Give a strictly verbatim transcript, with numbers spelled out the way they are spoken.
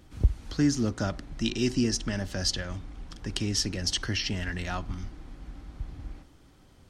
Please look up The Atheist Manifesto, The Case Against Christianity album.